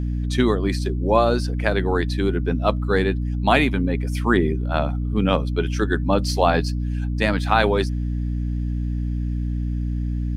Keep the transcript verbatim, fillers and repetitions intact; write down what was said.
two, or at least it was a category two. It had been upgraded, might even make a three. Uh, who knows? But it triggered mudslides, damaged highways.